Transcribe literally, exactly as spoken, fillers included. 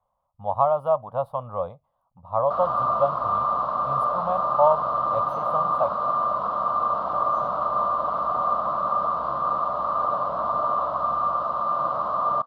মহাৰাজা বুধাচন্দ্ৰই ভাৰতত যোগদান কৰি ইনষ্ট্ৰুমেণ্ট অৱ এক্সেছন স্বাক্ষৰ